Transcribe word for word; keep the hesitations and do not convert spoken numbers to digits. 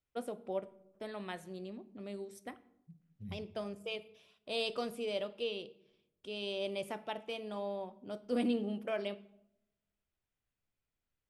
lo soporto en lo más mínimo, no me gusta. Entonces, eh, considero que, que en esa parte no, no tuve ningún problema.